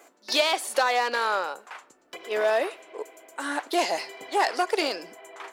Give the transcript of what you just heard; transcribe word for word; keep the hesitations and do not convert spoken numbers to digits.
Yes, Diana. Hero? Uh, yeah, yeah, lock it in.